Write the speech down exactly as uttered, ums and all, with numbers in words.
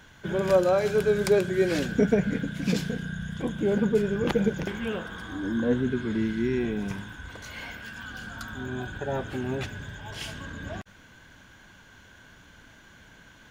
Wala itu tapi gas gini. Oke, ada pada dulu kan. Nasi itu beli. Kerap nih.